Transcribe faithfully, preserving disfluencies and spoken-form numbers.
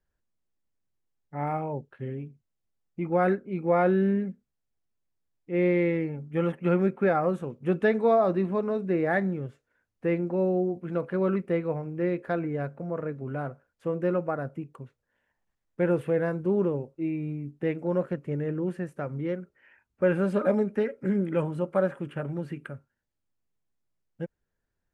Ah, ok. Igual, igual, eh, yo, los- yo soy muy cuidadoso. Yo tengo audífonos de años. Tengo, pues no que vuelvo y te digo, son de calidad como regular. Son de los baraticos, pero suenan duro. Y tengo uno que tiene luces también. Pero eso solamente los uso para escuchar música.